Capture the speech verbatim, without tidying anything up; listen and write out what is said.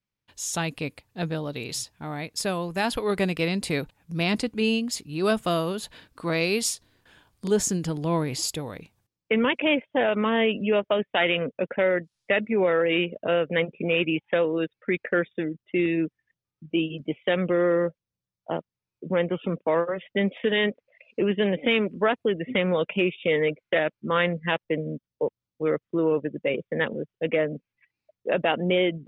psychic abilities. All right. So that's what we're going to get into. Mantid beings, U F Os, Grays. Listen to Lori's story. In my case, uh, my U F O sighting occurred February of nineteen eighty, so it was precursor to the December uh, Rendlesham Forest incident. It was in the same, roughly the same location, except mine happened where it flew over the base, and that was, again, about mid